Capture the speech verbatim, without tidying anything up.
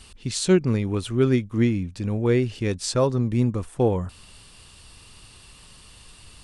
He certainly was really grieved in a way he had seldom been before.